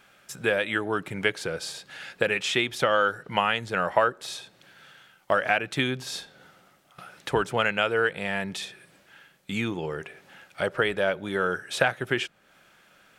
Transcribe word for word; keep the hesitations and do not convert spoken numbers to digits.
that your word convicts us, that it shapes our minds and our hearts, our attitudes towards one another and you, Lord. I pray that we are sacrificial